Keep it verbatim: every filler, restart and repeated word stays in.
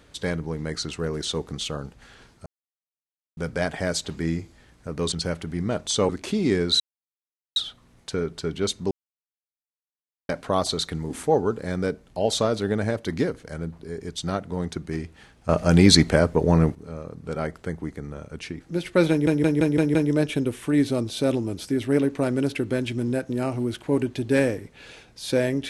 understandably makes Israelis so concerned. Uh, that that has to be, uh, those things have to be met. So the key is to, to just believe that process can move forward and that all sides are going to have to give. And it, it's not going to be uh, an easy path, but one uh, that I think we can uh, achieve. Mister President, you, you, you, you mentioned a freeze on settlements. The Israeli Prime Minister Benjamin Netanyahu was quoted today saying